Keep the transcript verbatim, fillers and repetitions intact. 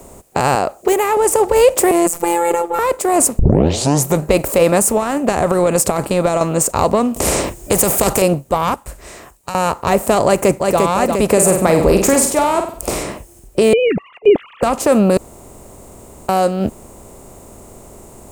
Uh, when I was a waitress wearing a white dress. This is the big famous one that everyone is talking about on this album. It's a fucking bop. Uh, I felt like a like god a, because of my waitress job. It's such a movie. Um,